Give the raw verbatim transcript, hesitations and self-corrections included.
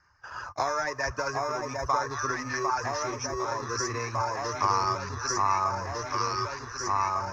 All right, that does it for the week five. Appreciate you all listening. Um, um, um, um,